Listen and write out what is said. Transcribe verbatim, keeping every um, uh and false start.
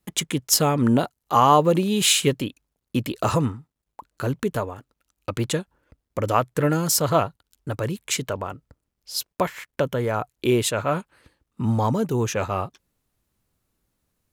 चिकित्सां न आवरीष्यति इति अहं कल्पितवान्, अपि च प्रदातृणा सह न परीक्षितवान्। स्पष्टतया एषः मम दोषः।